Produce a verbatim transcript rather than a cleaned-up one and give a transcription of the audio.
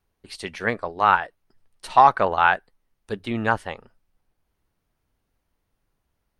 likes to drink a lot, talk a lot, but do nothing.